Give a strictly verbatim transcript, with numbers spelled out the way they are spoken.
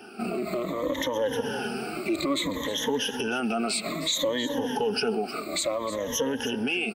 čovekom. I tu smo, tu suši i dan danas stoji oko čegov Sabora crkve. Mi